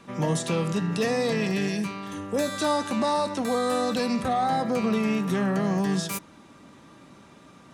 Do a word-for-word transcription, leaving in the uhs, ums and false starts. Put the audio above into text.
Most of the day, we'll talk about the world and probably girls.